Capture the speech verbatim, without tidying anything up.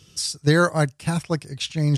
They're a Catholic exchange